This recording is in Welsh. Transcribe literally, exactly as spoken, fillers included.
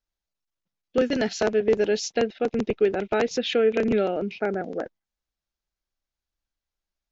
Flwyddyn nesaf fe fydd yr Eisteddfod yn digwydd ar faes y sioe frenhinol yn Llanelwedd.